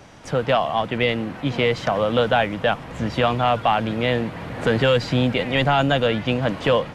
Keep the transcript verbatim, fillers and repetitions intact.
撤掉，然后就变一些小的热带鱼这样。只希望它把里面整修的新一点，因为它那个已经很旧了。